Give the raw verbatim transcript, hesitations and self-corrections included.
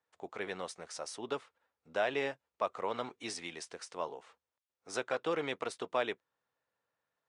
кровеносных сосудов, далее по кронам извилистых стволов, за которыми проступали